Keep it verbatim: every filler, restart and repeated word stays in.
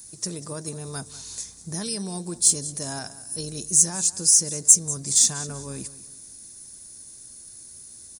pitali godinama da li je moguće da ili zašto se recimo Dišanovoj